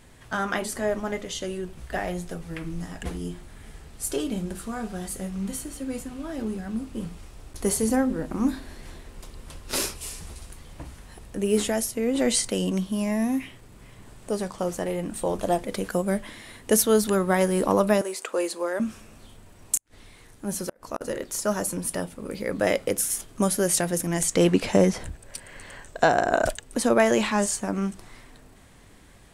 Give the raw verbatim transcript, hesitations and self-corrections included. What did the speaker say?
Um, I just got, wanted to show you guys the room that we stayed in, the four of us, and this is the reason why we are moving. This is our room. These dressers are staying here. Those are clothes that I didn't fold that I have to take over. This was where Riley, all of Riley's toys were. And this was our closet. It still has some stuff over here, but it's most of the stuff is gonna stay because uh, so Riley has some